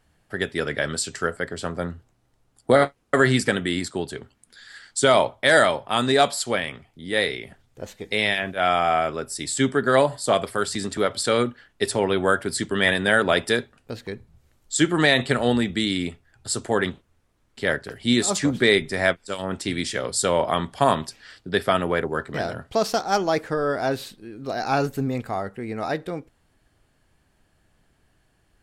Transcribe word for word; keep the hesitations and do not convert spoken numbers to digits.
forget the other guy, Mister Terrific or something. Whoever he's going to be, he's cool too. So Arrow on the upswing. Yay. That's good. And uh, let's see. Supergirl, saw the first season two episode. It totally worked with Superman in there. Liked it. That's good. Superman can only be a supporting character. He is too big to have his own T V show. So I'm pumped that they found a way to work him yeah. in there. Plus, I, I like her as as the main character. You know, I don't